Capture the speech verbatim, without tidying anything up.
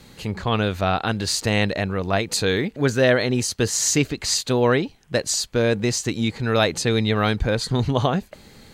can kind of uh, understand and relate to. Was there any specific story that spurred this that you can relate to in your own personal life?